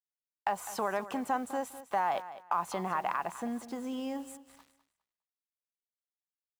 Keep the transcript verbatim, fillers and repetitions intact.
a sort of consensus that Austin had Addison's disease.